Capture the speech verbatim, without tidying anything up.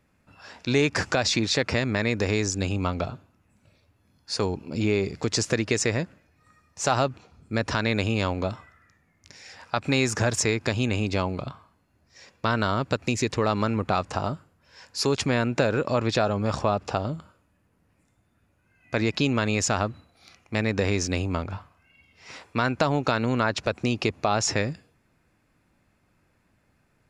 لیکھ کا شیرشک ہے میں نے دہیز نہیں مانگا. سو so, یہ کچھ اس طریقے سے ہے. صاحب میں تھانے نہیں آؤں گا, اپنے اس گھر سے کہیں نہیں جاؤں گا. مانا پتنی سے تھوڑا من مٹاو تھا, سوچ میں انتر اور وچاروں میں خواب تھا, پر یقین مانیے صاحب میں نے دہیز نہیں مانگا. مانتا ہوں قانون آج پتنی کے پاس ہے,